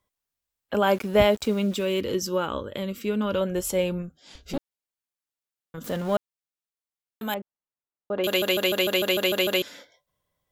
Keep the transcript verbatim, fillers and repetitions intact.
like there to enjoy it as well. And if you're not on the same, then what am I?